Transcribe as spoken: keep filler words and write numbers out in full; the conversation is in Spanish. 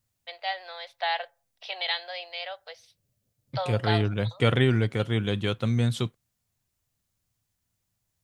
al no estar generando dinero, pues todo Qué un caos, horrible, ¿no? qué horrible, qué horrible. Yo también supe